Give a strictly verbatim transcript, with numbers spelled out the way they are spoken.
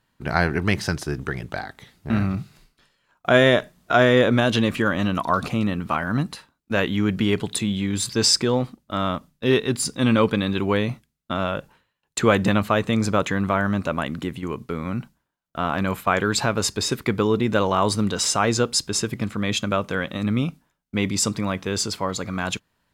I, it makes sense to bring it back. Mm-hmm. I I imagine if you're in an arcane environment that you would be able to use this skill. Uh, it, it's in an open-ended way uh, to identify things about your environment that might give you a boon. Uh, I know fighters have a specific ability that allows them to size up specific information about their enemy. Maybe something like this as far as like a magic